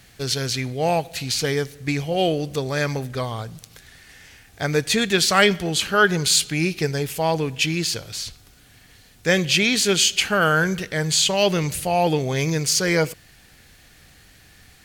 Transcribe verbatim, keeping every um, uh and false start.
As, as he walked, he saith, Behold the Lamb of God. And the two disciples heard him speak, and they followed Jesus. Then Jesus turned and saw them following, and saith,